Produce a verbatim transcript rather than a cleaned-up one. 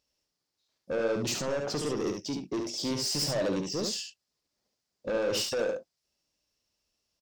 e, düşmanları kısa sürede etki, etkisiz hale getirir. E, işte